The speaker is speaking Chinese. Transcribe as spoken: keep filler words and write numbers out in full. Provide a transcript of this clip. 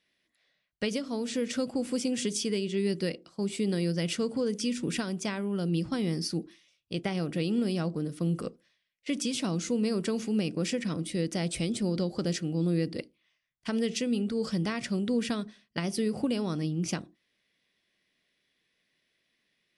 北极猴是车库复兴时期的一支乐队，后续呢又在车库的基础上加入了迷幻元素，也带有着英伦摇滚的风格，是极少数没有征服美国市场却在全球都获得成功的乐队。他们的知名度很大程度上来自于互联网的影响。